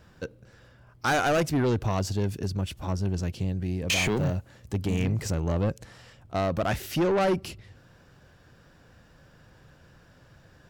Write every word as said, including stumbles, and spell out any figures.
I, I like to be really positive, as much positive as I can be about sure. the, the game, because I love it. Uh, but I feel like